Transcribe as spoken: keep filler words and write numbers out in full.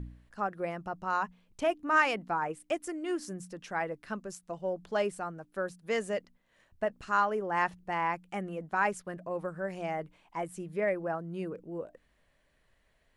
called Grandpapa. "Take my advice. It's a nuisance to try to compass the whole place on the first visit." But Polly laughed back, and the advice went over her head, as he very well knew it would.